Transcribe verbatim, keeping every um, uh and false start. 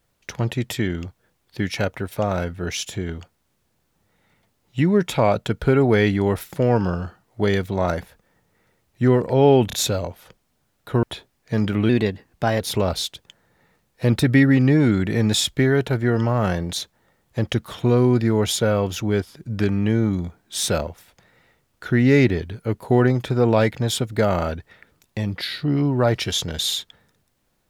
twenty-two through chapter five, verse two. You were taught to put away your former way of life, your old self, corrupt and deluded by its lust, and to be renewed in the spirit of your minds, and to clothe yourselves with the new self, created according to the likeness of God in true righteousness